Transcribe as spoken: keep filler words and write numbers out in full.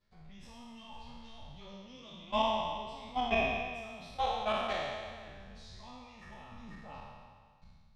bisogno di ognuno di noi, così come